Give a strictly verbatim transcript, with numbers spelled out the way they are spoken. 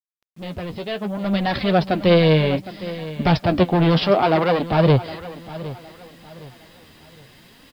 Me pareció que era como un homenaje bastante, bastante curioso a la obra del padre.